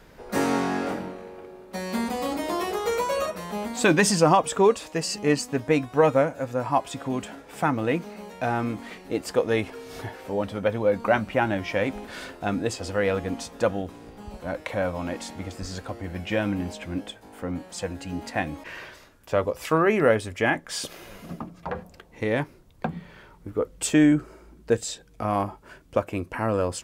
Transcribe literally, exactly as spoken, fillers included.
So this is a harpsichord. This is the big brother of the harpsichord family. Um, it's got the, for want of a better word, grand piano shape. Um, this has a very elegant double uh, curve on it because this is a copy of a German instrument from seventeen ten. So I've got three rows of jacks here. We've got two that are plucking parallel strings.